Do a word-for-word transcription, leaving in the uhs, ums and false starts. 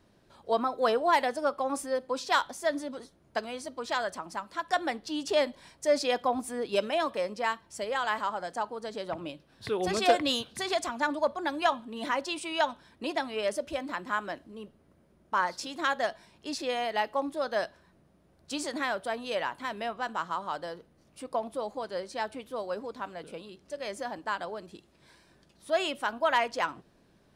我们委外的这个公司不孝，甚至不等于是不孝的厂商，他根本积欠这些工资，也没有给人家，谁要来好好的照顾这些农民？是我们这些你这些厂商如果不能用，你还继续用，你等于也是偏袒他们，你把其他的一些来工作的，即使他有专业啦，他也没有办法好好的去工作，或者是要去做维护他们的权益，这个也是很大的问题。所以反过来讲。